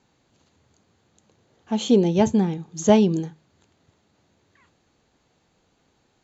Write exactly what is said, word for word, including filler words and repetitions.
афина я знаю взаимно